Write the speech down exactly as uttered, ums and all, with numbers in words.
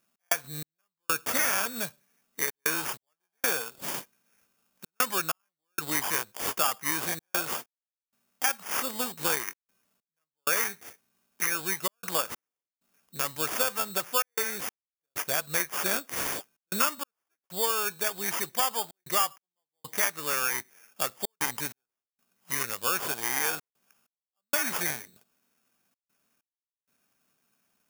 At number ten, it is what it is. The number nine word we should stop using is absolutely. Number eight, irregardless. Number seven, the phrase, does that make sense? The number six word that we should probably drop from our vocabulary, according to the university, is amazing.